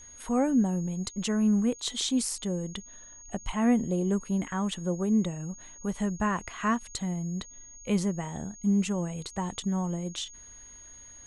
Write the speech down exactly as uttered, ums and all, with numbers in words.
For a moment during which she stood, apparently looking out of the window with her back half turned, Isabel enjoyed that knowledge.